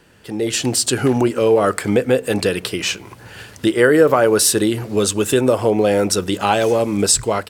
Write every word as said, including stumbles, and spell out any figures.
Nations to whom we owe our commitment and dedication. The area of Iowa City was within the homelands of the Iowa, Meskwaki,